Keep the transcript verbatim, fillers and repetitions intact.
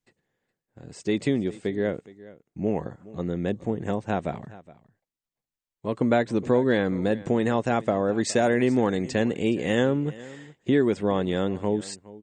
Uh, stay tuned, you'll figure out more on the MedPoint Health Half Hour. Welcome back to the program, MedPoint Health Half Hour, every Saturday morning, ten a.m., here with Ron Young, host